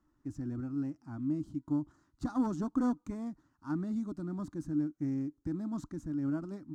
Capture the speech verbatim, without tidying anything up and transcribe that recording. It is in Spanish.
que celebrarle a México. Chavos, yo creo que a México tenemos que, cele- eh, tenemos que celebrarle